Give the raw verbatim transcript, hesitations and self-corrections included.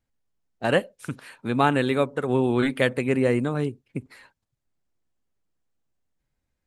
अरे विमान हेलीकॉप्टर वो वही कैटेगरी आई ना भाई।